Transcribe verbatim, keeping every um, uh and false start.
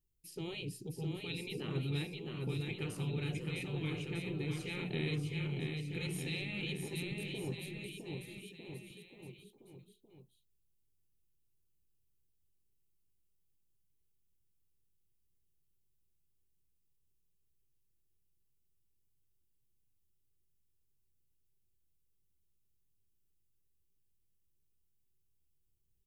eleições, o Corpo foi eliminado, né? Foi na indicação brasileira, eu acho que a tendência é de, é de crescer e crescer.